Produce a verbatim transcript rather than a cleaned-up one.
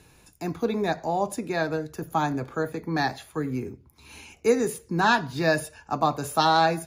and putting that all together to find the perfect match for you. It is not just about the size